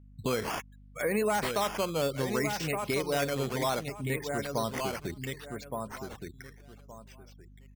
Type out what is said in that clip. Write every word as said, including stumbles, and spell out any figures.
But any last but thoughts on the, the racing at Gateway? I know there's a lot of mixed responses.